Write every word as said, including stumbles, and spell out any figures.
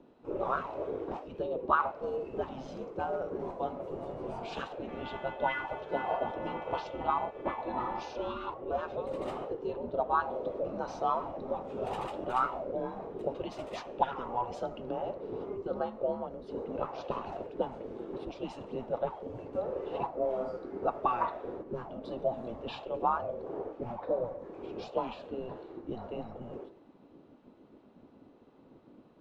não é? E tem a parte da visita enquanto chefe da Igreja Católica, portanto, altamente pastoral, que nos leva a ter um trabalho de combinação do apoio cultural com a Conferência Episcopal de Angola e São Tomé e também com a Anunciatura Apostólica. Portanto, o senhor Presidente da República ficou a par do desenvolvimento deste trabalho, com as questões que entende